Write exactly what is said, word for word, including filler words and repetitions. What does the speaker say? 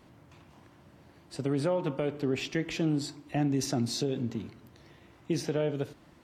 So the result of both the restrictions and this uncertainty is that over the